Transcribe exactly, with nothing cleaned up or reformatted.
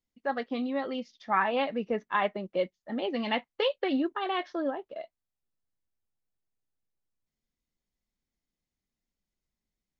So, but can you at least try it? Because I think it's amazing. And I think that you might actually like it.